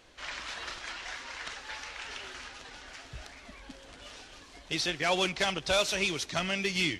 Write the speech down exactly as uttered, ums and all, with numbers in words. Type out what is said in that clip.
He said if y'all wouldn't come to Tulsa, he was coming to you.